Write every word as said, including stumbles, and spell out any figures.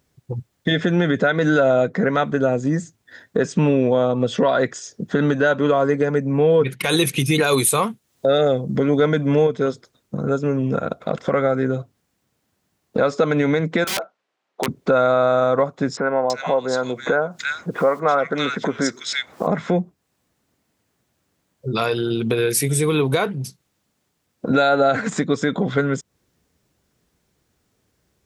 في فيلم بيتعمل آه، كريم عبد العزيز، اسمه آه، مشروع اكس. الفيلم ده بيقولوا عليه جامد موت. بتكلف كتير قوي صح؟ اه بيقولوا جامد موت يا اسطى، لازم اتفرج عليه ده. يا اسطى من يومين كده كنت آه، رحت السينما مع اصحابي يعني وبتاع، اتفرجنا على فيلم سيكو سيكو. عارفه؟ لا ال- السيكو سيكو اللي بجد. لا لا سيكو سيكو فيلم